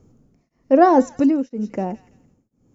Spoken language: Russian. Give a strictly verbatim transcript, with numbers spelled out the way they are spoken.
раз плюшенька